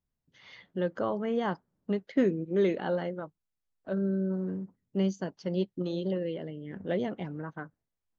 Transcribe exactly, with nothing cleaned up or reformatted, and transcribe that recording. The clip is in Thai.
แล้วก็ไม่อยากนึกถึงหรืออะไรแบบเออในสัตว์ชนิดนี้เลยอะไรเงี้ยแล้วอย่างแอมล่ะคะ